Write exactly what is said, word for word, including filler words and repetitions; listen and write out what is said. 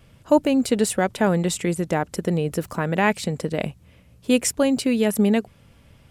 hoping to disrupt how industries adapt to the needs of climate action today. He explained to Yasmina.